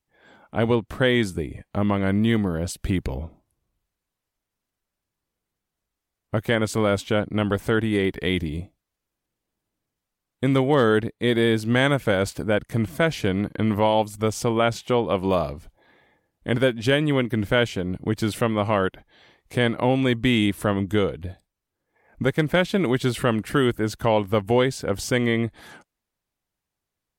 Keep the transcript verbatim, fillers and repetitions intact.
I will praise thee among a numerous people. Arcana Celestia, number thirty-eight eighty. In the Word, it is manifest that confession involves the celestial of love, and that genuine confession, which is from the heart, can only be from good. The confession which is from truth is called the voice of singing,